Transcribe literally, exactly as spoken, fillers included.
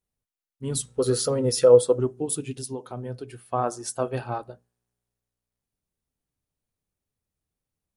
Minha suposição inicial sobre o pulso de deslocamento de fase estava errada.